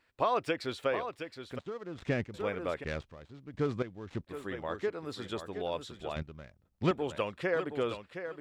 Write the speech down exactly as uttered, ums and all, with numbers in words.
Politics has failed. Politics has Conservatives can't complain about gas prices because they worship the free market, and this is just the law of supply and demand. Liberals don't care because